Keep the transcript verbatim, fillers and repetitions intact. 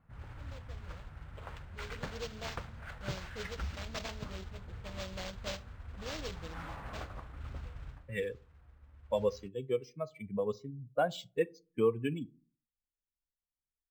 Böyle bir durumda e, çocuk olmadan da değişmek istemezlerse böyle bir durum var. Evet. Babasıyla görüşmez çünkü babasından şiddet gördüğünü